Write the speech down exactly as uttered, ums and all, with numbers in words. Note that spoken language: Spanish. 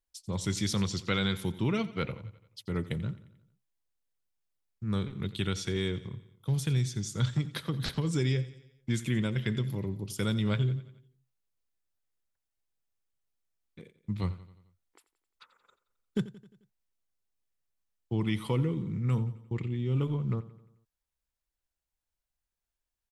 No sé si eso nos espera en el futuro, pero espero que no. No, no quiero ser. ¿Cómo se le dice eso? ¿Cómo, cómo sería discriminar a gente por, por ser animal? Bah, Purijólogo, no. Puriólogo, no.